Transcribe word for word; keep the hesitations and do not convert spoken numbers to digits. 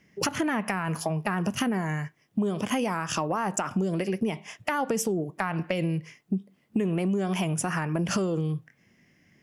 พัฒนาการของการพัฒนาเมืองพัทยาค่ะว่าจากเมืองเล็กๆเนี่ยก้าวไปสู่การเป็นหนึ่งในเมืองแห่งสถานบันเทิง